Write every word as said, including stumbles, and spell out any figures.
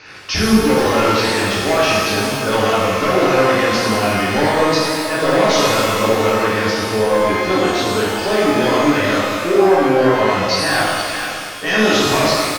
Two doubleheaders against Washington. They'll have a doubleheader against the Miami Marlins, and they'll also have a doubleheader against the Philadelphia Phillies. So they've played one. They have four more on tap. And there's a possibility.